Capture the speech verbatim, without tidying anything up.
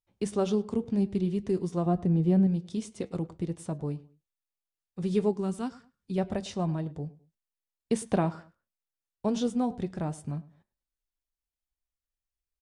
и сложил крупные перевитые узловатыми венами кисти рук перед собой. В его глазах я прочла мольбу и страх. Он же знал прекрасно,